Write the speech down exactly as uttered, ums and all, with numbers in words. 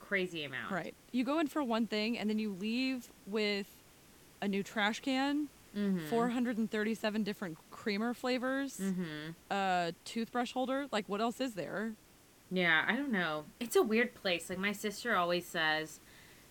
crazy amount. Right. You go in for one thing, and then you leave with a new trash can, mm-hmm. four hundred thirty-seven different creamer flavors, mm-hmm. a toothbrush holder. Like, what else is there? Yeah, I don't know. It's a weird place. Like, my sister always says